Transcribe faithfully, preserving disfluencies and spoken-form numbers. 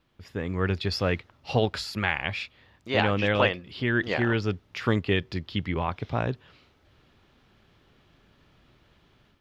thing where it's just like Hulk smash. Yeah, you know, and they're playing, like, here, yeah. here is a trinket to keep you occupied.